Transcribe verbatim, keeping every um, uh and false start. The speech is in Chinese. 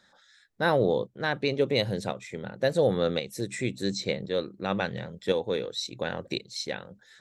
那我那边就变得很少去嘛，但是我们每次去之前，就老板娘就会有习惯要点香。